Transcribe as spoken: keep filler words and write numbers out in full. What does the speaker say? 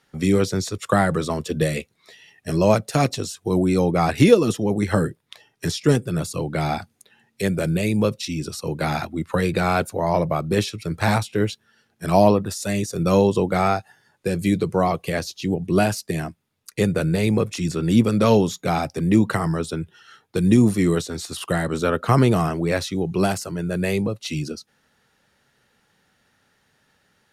viewers and subscribers on today. And Lord, touch us where we, oh God, heal us where we hurt and strengthen us, oh God, in the name of Jesus, oh God. We pray, God, for all of our bishops and pastors and all of the saints and those, oh God, that view the broadcast, that you will bless them in the name of Jesus. And even those, God, the newcomers and the new viewers and subscribers that are coming on, we ask you will bless them in the name of Jesus.